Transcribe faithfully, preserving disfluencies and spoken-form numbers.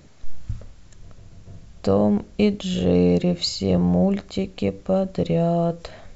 том и джерри все мультики подряд